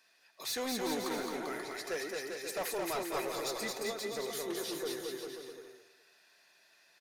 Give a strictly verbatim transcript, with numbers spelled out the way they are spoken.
El seu involucrament, com que existeix, està format per les estípules de les fulles superiors.